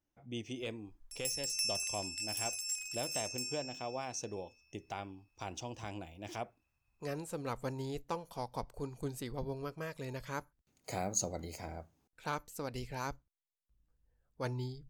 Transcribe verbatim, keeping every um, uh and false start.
บี พี เอ็ม เคสเซส ดอท คอม นะครับแล้วแต่เพื่อนๆนะครับว่าสะดวกติดตามผ่านช่องทางไหนนะครับงั้นสำหรับวันนี้ต้องขอขอบคุณคุณศิววงศ์มากๆเลยนะครับครับสวัสดีครับครับสวัสดีครับวันนี้